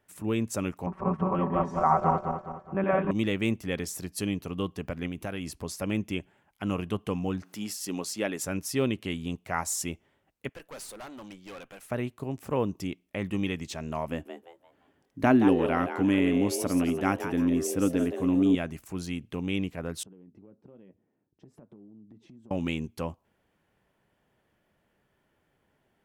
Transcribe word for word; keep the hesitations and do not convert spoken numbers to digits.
influenzano il confronto con il passato. Nel duemilaventi le restrizioni introdotte per limitare gli spostamenti hanno ridotto moltissimo sia le sanzioni che gli incassi, e per questo l'anno migliore per fare i confronti è il duemiladiciannove. Da allora, come mostrano i dati del Ministero dell'Economia diffusi domenica dal Sole ventiquattro Ore, c'è stato un deciso aumento.